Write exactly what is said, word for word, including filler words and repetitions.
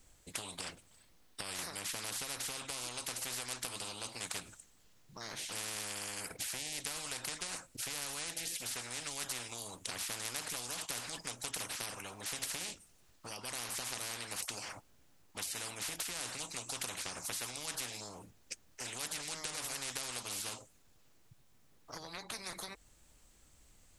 يكون جرب. طيب ماشي، انا هسألك سؤال بقى غلطك فيه زي ما انت بتغلطني كده. ماشي. آه في دولة كده فيها وادي مسمينه وادي الموت، عشان هناك لو رحت هتموت من كتر الحر. لو مشيت فيه هو عبارة عن صحراء يعني مفتوحة، بس لو مشيت فيها هتموت من كتر الحر، فسموه وادي الموت. الوادي الموت ده بقى في انهي دولة بالظبط؟ هو ممكن يكون